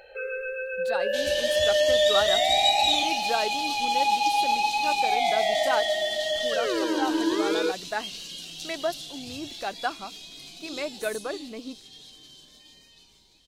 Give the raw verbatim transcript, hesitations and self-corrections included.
Driving instructor ਦੁਆਰਾ ਮੇਰੇ driving ਹੁਨਰ ਦੀ ਸਮੀਖਿਆ ਕਰਨ ਦਾ ਵਿਚਾਰ ਥੋੜ੍ਹਾ ਘਬਰਾਹਟ ਵਾਲਾ ਲੱਗਦਾ ਹੈ। ਮੈਂ ਬਸ ਉਮੀਦ ਕਰਦਾ ਹਾਂ ਕਿ ਮੈਂ ਗੜਬੜ ਨਹੀਂ